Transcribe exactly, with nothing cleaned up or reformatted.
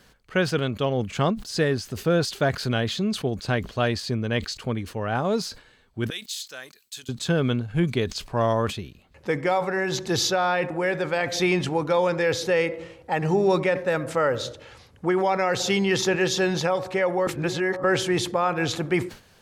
President Donald Trump says the first vaccinations will take place in the next twenty-four hours, with each state to determine who gets priority. The governors decide where the vaccines will go in their state and who will get them first. We want our senior citizens, healthcare workers, first responders to be...